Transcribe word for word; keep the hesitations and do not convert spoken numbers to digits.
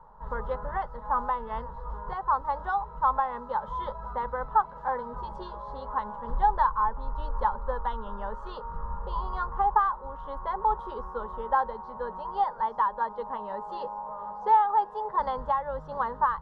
Project Red 的创办人。在访谈中，创办人表示 ，Cyberpunk 二零七七是一款纯正的 R P G 角色扮演游戏，并运用开发巫师三部曲所学到的制作经验来打造这款游戏。虽然会尽可能加入新玩法。